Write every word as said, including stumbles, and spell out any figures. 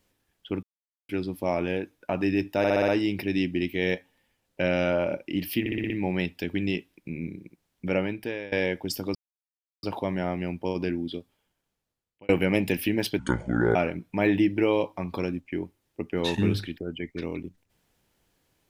sul filosofale, ha dei dettagli incredibili che eh, il film omette, quindi mh, veramente questa cosa qua mi ha, mi ha un po' deluso. Poi ovviamente il film è spettacolare, ma il libro ancora di più, proprio quello scritto da J K. Rowling.